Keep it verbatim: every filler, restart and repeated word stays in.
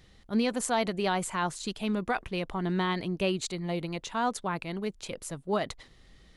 On the other side of the ice house, she came abruptly upon a man engaged in loading a child's wagon with chips of wood.